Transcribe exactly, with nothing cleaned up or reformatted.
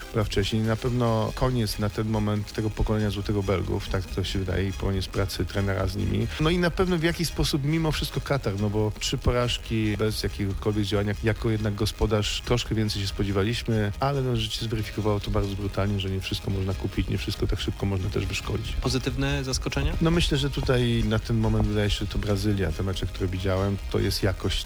wcześniej. Na pewno koniec na ten moment tego pokolenia Złotego Belgów, tak to się wydaje, i koniec pracy trenera z nimi. No i na pewno w jakiś sposób mimo wszystko Katar, no bo trzy porażki bez jakiegokolwiek działania. Jako jednak gospodarz troszkę więcej się spodziewaliśmy, ale no życie zweryfikowało to bardzo brutalnie, że nie wszystko można kupić, nie wszystko tak szybko można też wyszkolić. Pozytywne zaskoczenia? No myślę, że tutaj na ten moment wydaje się, że to Brazylia, te mecze, które widziałem, to jest jakość